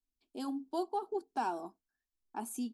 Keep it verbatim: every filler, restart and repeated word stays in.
es un poco ajustado. Así